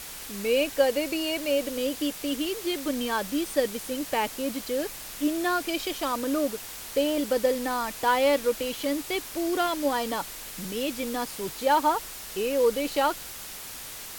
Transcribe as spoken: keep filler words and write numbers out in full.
में कदें बी एह् मेद नेईं कीती ही जे बुनियादी सर्विसिंग पैकेज च इन्ना किश शामल होग तेल बदलना, टायर रोटेशन ते पूरा मुआयना! में जिन्ना सोचेआ हा, एह् ओह्दे शा